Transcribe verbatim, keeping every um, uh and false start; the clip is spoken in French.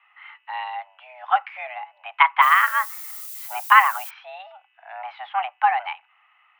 euh, du recul des Tatars. Ce n'est pas la Russie, mais ce sont les Polonais.